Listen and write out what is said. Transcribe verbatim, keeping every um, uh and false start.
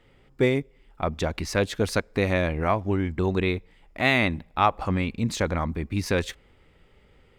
पे आप जाके सर्च कर सकते हैं राहुल डोगरे, एंड आप हमें इंस्टाग्राम पे भी सर्च